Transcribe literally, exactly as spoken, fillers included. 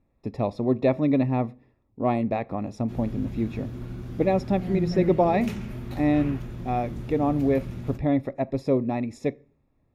to tell. So we're definitely going to have Ryan back on at some point in the future. But now it's time for me to say goodbye and uh, get on with preparing for episode ninety-six.